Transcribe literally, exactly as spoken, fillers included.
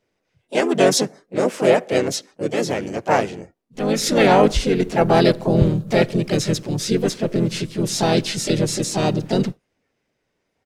E a mudança não foi apenas o design da página. Então esse layout ele trabalha com técnicas responsivas para permitir que o site seja acessado tanto